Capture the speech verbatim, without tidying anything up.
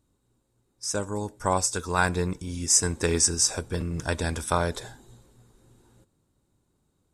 Several prostaglandin E synthases have been identified.